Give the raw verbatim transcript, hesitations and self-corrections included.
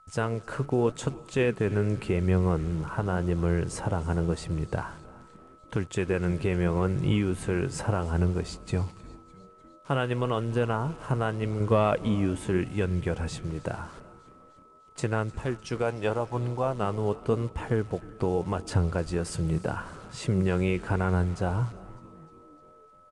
가장 크고 첫째 되는 계명은 하나님을 사랑하는 것입니다. 둘째 되는 계명은 이웃을 사랑하는 것이죠. 하나님은 언제나 하나님과 이웃을 연결하십니다. 지난 팔 주간 여러분과 나누었던 팔복도 마찬가지였습니다. 심령이 가난한 자,